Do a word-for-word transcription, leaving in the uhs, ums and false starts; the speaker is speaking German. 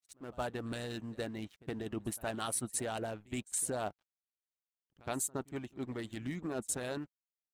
mir bei dir melden, denn ich finde, du bist ein asozialer Wichser. Du kannst natürlich irgendwelche Lügen erzählen,